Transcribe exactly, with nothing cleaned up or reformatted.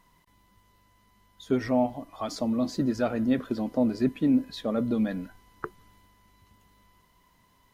Ce genre rassemble ainsi des araignées présentant des épines sur l'abdomen.